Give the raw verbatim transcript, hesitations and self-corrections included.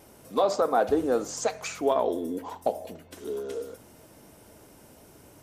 Nossa madrinha sexual oculta.